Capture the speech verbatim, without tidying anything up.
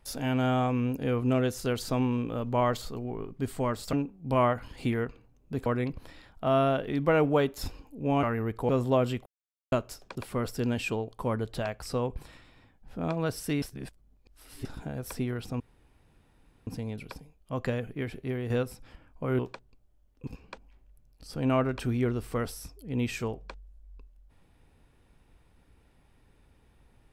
And um, you'll notice there's some uh, bars before starting bar here recording. Uh, you better wait one record because Logic cut the first initial chord attack. So uh, let's see if let's hear some something interesting. Okay, here here it is. Or so in order to hear the first initial